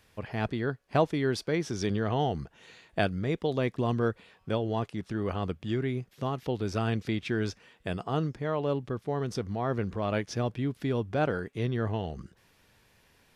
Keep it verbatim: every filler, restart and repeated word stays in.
happier, healthier spaces in your home. At Maple Lake Lumber, they'll walk you through how the beauty, thoughtful design features, and unparalleled performance of Marvin products help you feel better in your home.